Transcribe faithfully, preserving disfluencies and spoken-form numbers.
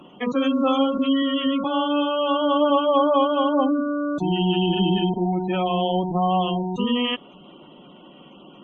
真的地方，基督教堂。